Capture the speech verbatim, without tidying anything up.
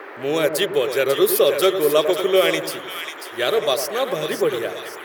ମୁଁ ଆଜି ବଜାରରୁ ସଜ ଗୋଲାପ ଫୁଲ ଆଣିଛି। यार बास्ना भारी बढ़िया।